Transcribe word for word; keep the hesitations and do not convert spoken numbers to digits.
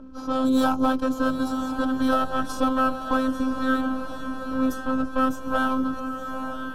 So yeah, like I said, this is gonna be our first summer playing theme hearing, at least for the first round.